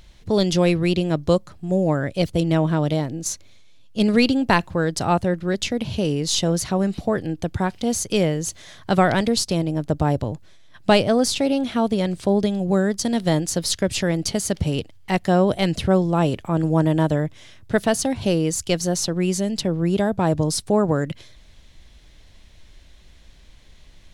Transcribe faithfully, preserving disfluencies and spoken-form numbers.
People enjoy reading a book more if they know how it ends. In Reading Backwards, author Richard Hayes shows how important the practice is of our understanding of the Bible. By illustrating how the unfolding words and events of Scripture anticipate, echo, and throw light on one another, Professor Hayes gives us a reason to read our Bibles forward